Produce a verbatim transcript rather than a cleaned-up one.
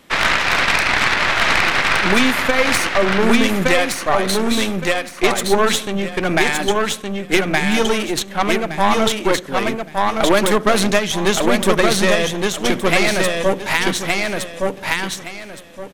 We face a looming debt crisis. A looming debt crisis. It's worse than you can imagine. It's worse than you can it imagine. It really is coming it upon really us quickly. Coming upon us I went quickly. to a presentation this I week where they said Japan has passed